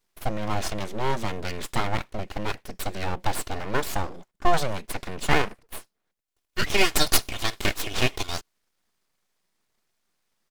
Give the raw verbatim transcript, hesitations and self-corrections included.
Stimulation is nerve endings directly connected to the orbicular muscle, causing it to contract. What can I do to prevent that from happening?